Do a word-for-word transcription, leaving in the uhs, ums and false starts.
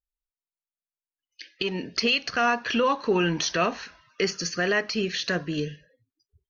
In Tetrachlorkohlenstoff ist es relativ stabil.